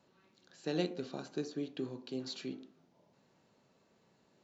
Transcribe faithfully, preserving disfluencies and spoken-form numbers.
Select The fastest Way to Hokien Street